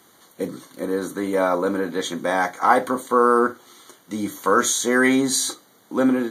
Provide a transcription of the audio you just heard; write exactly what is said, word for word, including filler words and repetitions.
It, it is the uh, limited edition back. I prefer the first series limited